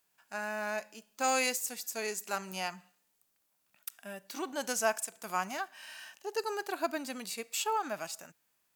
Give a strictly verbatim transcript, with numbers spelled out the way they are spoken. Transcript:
I to jest coś, co jest dla mnie trudne do zaakceptowania, dlatego my trochę będziemy dzisiaj przełamywać ten